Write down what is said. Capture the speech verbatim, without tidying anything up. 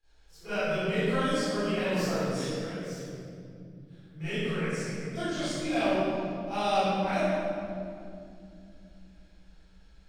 The, the mid credits or the end credits? Mid credits. Mid credits. They're just, you know, um, I don't.